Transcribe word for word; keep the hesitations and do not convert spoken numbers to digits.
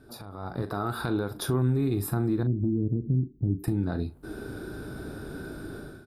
Latxaga eta Anjel Lertxundi izan dira bi horretan aitzindari.